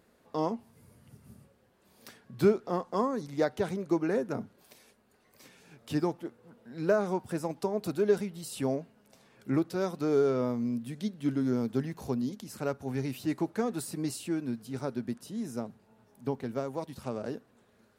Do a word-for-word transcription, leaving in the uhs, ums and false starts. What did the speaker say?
un. deux un un, il y a Karine Gobled, qui est donc la représentante de l'érudition, l'auteur de, euh, du guide de, de l'Uchronie, qui sera là pour vérifier qu'aucun de ces messieurs ne dira de bêtises. Donc elle va avoir du travail.